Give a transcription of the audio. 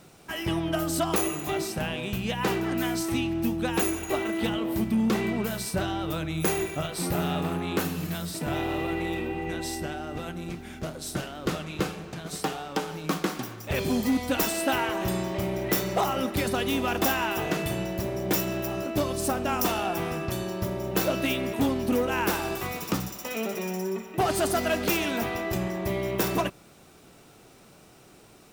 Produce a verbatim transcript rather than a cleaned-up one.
La llum del sol m'està guiant, estic tocat perquè el futur està venint, està venint, està venint, està venint, està venint, està venint. He pogut tastar el que és la llibertat, tot s'andava, el tinc controlat. Pots estar tranquil,